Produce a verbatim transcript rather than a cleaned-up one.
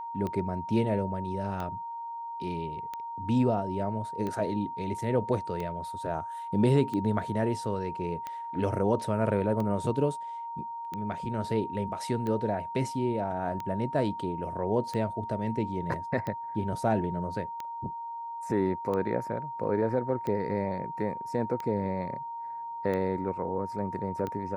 lo que mantiene a la humanidad eh, viva, digamos, eh, o sea, el, el escenario opuesto, digamos, o sea, en vez de, que- de imaginar eso de que los robots se van a rebelar contra nosotros, m- me imagino, no sé, la invasión de otra especie al planeta y que los robots sean justamente quienes, quienes nos salven, o no sé. Sí, podría ser, podría ser porque eh, ti- siento que eh, los robots, la inteligencia artificial